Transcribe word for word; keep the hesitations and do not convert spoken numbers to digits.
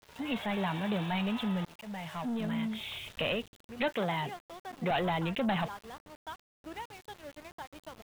những cái sai lầm nó đều mang đến cho mình cái bài học yeah. mà kể rất là gọi là những cái bài học